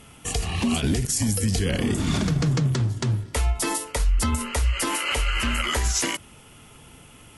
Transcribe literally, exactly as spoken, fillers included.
Alexis D J.